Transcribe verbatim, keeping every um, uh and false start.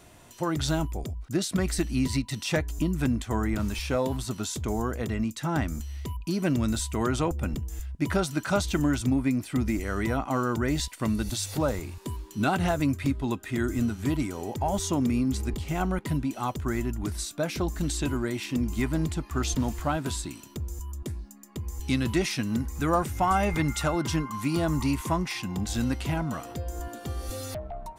For example, this makes it easy to check inventory on the shelves of a store at any time, even when the store is open, because the customers moving through the area are erased from the display. Not having people appear in the video also means the camera can be operated with special consideration given to personal privacy. In addition, there are five intelligent V M D functions in the camera.